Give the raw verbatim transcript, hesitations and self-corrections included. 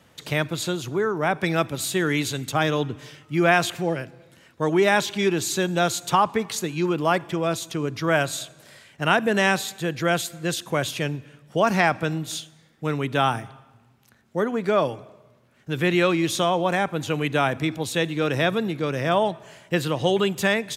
campuses, we're wrapping up a series entitled You Ask For It, where we ask you to send us topics that you would like to us to address. And I've been asked to address this question: what happens when we die? Where do we go? In the video you saw, what happens when we die? People said you go to heaven, you go to hell. Is it a holding tank?